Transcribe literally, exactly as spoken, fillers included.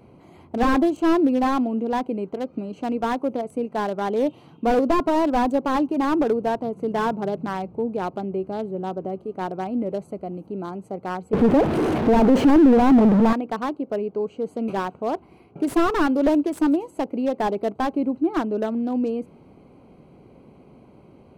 राधेश्याम मीणा मुंडला के नेतृत्व में शनिवार को तहसील कार्यालय बड़ौदा पर राज्यपाल के नाम बड़ौदा तहसीलदार भरत नायक को ज्ञापन देकर जिला बदर की कार्रवाई निरस्त करने की मांग सरकार से की गई। राधेश्याम मीणा मुंडला ने कहा कि परितोष सिंह राठौर किसान आंदोलन के समय सक्रिय कार्यकर्ता के रूप में आंदोलनों में